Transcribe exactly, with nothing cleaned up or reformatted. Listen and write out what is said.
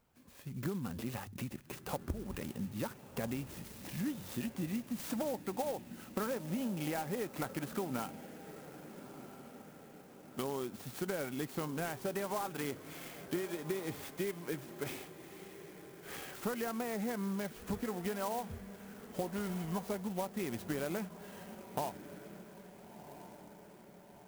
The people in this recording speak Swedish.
Gumman, lilla, lilla, ta på dig en jacka. Det ryser, det är lite svårt att gå på de där vingliga högklackade skorna. Och sådär liksom, nej, så det var aldrig... Det, det, det, det, följa med hem på krogen, ja. Har du massa goda tv-spel eller? Ja.